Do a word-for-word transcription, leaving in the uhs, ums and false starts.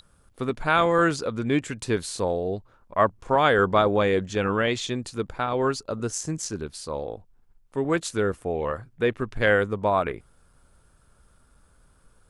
For the powers of the nutritive soul are prior by way of generation to the powers of the sensitive soul, for which therefore they prepare the body.